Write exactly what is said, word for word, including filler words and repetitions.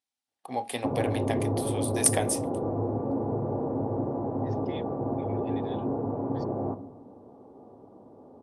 como que no permitan que tus descansen. Es que, en general, pues